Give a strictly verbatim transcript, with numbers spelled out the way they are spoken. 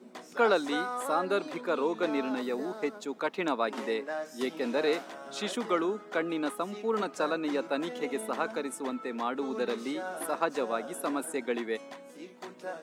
ಮಕ್ಕಳಲ್ಲಿ ಸಾಂದರ್ಭಿಕ ರೋಗ ನಿರ್ಣಯವು ಹೆಚ್ಚು ಕಠಿಣವಾಗಿದೆ, ಏಕೆಂದರೆ ಶಿಶುಗಳು ಕಣ್ಣಿನ ಸಂಪೂರ್ಣ ಚಲನೆಯ ತನಿಖೆಗೆ ಸಹಕರಿಸುವಂತೆ ಮಾಡುವುದರಲ್ಲಿ ಸಹಜವಾಗಿ ಸಮಸ್ಯೆಗಳಿವೆ.